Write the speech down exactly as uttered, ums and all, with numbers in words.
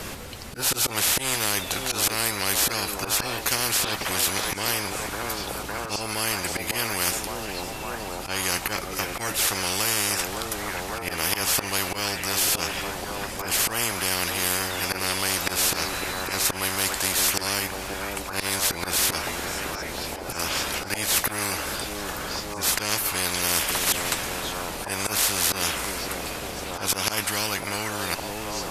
This is a machine I designed myself. This whole concept was mine, all mine to begin with. I uh, got the parts from a lathe, and I had somebody weld this, uh, this frame down here, and then I made this, uh, had somebody make these slide lanes and this uh, uh, lead screw and stuff, and, uh, and this is uh, has a hydraulic motor.